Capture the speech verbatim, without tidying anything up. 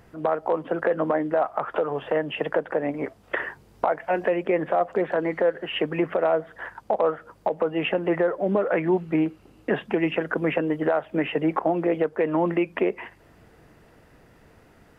Bar council के नुमाइंदा अख्तर हुसैन शिरकत करेंगे। पाकिस्तान तहरीक इंसाफ के सेनेटर शिबली फराज और अपोजिशन लीडर उमर अयूब भी इस जुडिशल कमीशन इजलास में शरीक होंगे, जबकि नून लीग के